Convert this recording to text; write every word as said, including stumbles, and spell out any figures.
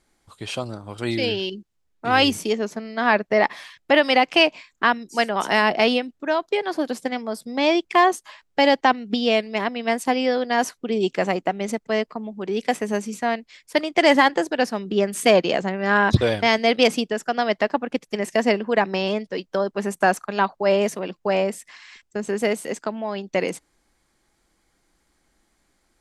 Porque ya no, horrible. Sí. Ay, Y sí, esas son una jartera. Pero mira que, am, bueno, a- ahí en propio nosotros tenemos médicas, pero también me- a mí me han salido unas jurídicas. Ahí también se puede como jurídicas. Esas sí son, son interesantes, pero son bien serias. A mí me da, sí, me dan nerviositos cuando me toca porque tú tienes que hacer el juramento y todo, y pues estás con la juez o el juez. Entonces es, es como interesante.